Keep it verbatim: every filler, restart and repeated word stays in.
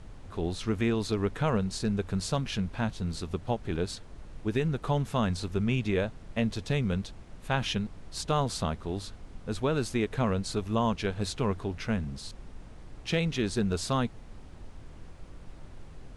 reveals a recurrence in the consumption patterns of the populace, within the confines of the media, entertainment, fashion, style cycles, as well as the occurrence of larger historical trends. Changes in the psyche